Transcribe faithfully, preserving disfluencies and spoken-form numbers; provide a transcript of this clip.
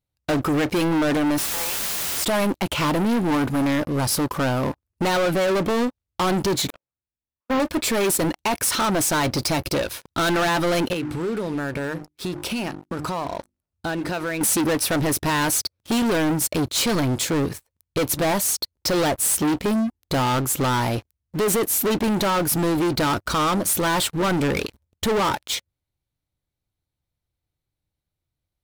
a gripping murder mystery starring Academy Award winner Russell Crowe. Now available on digital. Crowe portrays an ex-homicide detective unraveling a brutal murder he can't recall. Uncovering secrets from his past, he learns a chilling truth. It's best to let sleeping dogs lie. Visit sleeping dogs movie dot com slash Wondery to watch.